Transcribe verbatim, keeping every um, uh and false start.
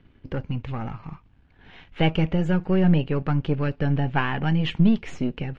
mint valaha. Fekete zakója még jobban ki volt tömve válban, és még szűkebb